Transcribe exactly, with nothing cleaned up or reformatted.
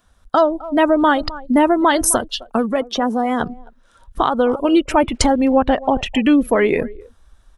Oh, never mind, never mind such, a wretch as I am. Father, only try to tell me what I ought to do for you.